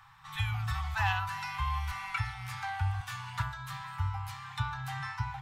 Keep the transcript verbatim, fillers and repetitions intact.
to the valley.